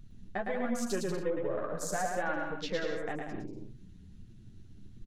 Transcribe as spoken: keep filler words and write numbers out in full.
Everyone stood where they were or sat down if a chair was empty.